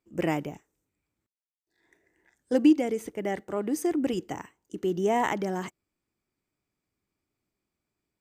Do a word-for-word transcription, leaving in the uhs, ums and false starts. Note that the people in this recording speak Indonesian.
berada. Lebih dari sekedar produser berita, IPedia adalah